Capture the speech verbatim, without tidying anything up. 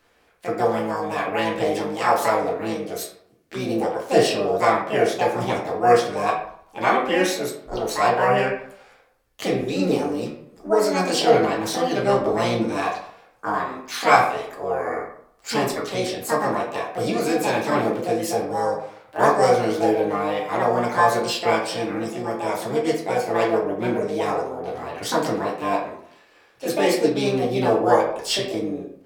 for going on that rampage on the outside of the ring, just beating up officials. Adam Pearce definitely has the worst of that. And Adam Pearce, just a little sidebar here, conveniently wasn't at the show tonight. And I want you to go blame that on traffic or transportation, something like that. But he was in San Antonio because he said, well, Brock Lesnar's there tonight. I don't want to cause a distraction or anything like that. So maybe it's best that I go remember the Alamo tonight or something like that. Just basically being a, you know what, a chicken